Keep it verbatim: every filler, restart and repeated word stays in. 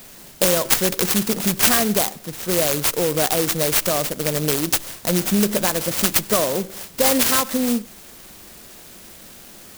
in Oxford, if you think you can get the three A's or the A's and A stars that we're going to need, and you can look at that as a future goal, then how can